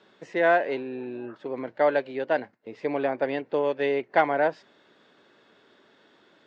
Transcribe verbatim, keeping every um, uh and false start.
El supermercado La Quillotana. Hicimos levantamiento de cámaras